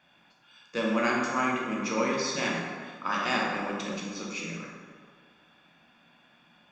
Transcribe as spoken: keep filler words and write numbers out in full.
Then when I'm trying to enjoy a snack, I have no intentions of sharing.